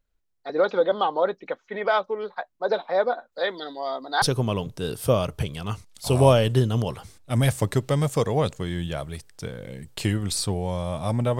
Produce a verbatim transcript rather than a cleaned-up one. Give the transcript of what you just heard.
Jag dلوقتي بجمع موارد تكفيني بقى طول الح... مدى الحياة بقى. Man ska komma långt för pengarna. Så ja. Vad är dina mål? Ja, men F A-cupen med förra året var ju jävligt eh, kul. Så ja, men det var